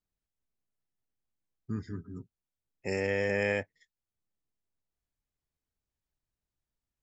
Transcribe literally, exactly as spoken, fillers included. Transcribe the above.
うんうんうん。へえ。